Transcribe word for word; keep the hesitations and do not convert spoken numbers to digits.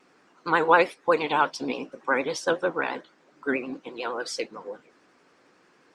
My wife pointed out to me the brightest of the red, green, and yellow signal light.